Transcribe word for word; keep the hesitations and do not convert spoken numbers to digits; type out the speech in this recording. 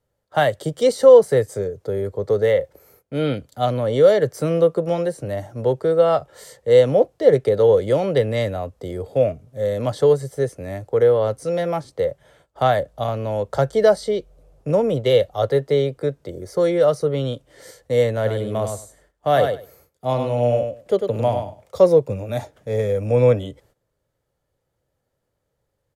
はい、危機小説ということで、うん、あのいわゆる積んどく本ですね。僕が、えー、持ってるけど読んでねえなっていう本、えー、まあ小説ですね。これを集めまして、はい、あの書き出しのみで当てていくっていう、そういう遊びに、えー、なります。はい、はい、あのー、ちょっとまあ家族のね、えー、ものに